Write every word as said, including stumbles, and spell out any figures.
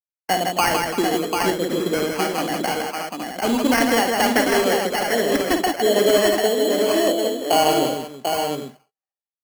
and apply to the and you can answer that separately. um, um,